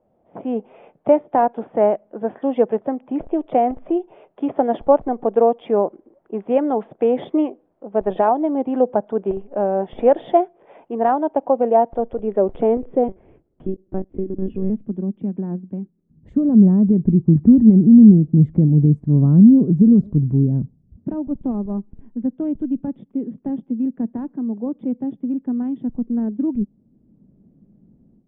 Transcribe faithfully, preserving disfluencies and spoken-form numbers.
si te statuse zaslužijo predvsem tisti učenci, ki so na športnem področju izjemno uspešni v državnem merilu, pa tudi uh, širše. In ravno tako velja to tudi za učence, ki pa se izobražujejo z področja glasbe. Šola mlade pri kulturnem in umetniškem udejstvovanju zelo spodbuja. Prav gotovo. Zato je tudi pač ta številka taka, mogoče je ta številka manjša kot na drugih